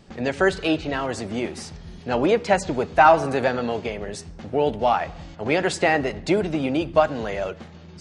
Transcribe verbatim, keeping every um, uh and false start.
in their first eighteen hours of use. Now, we have tested with thousands of M M O gamers worldwide, and we understand that due to the unique button layout,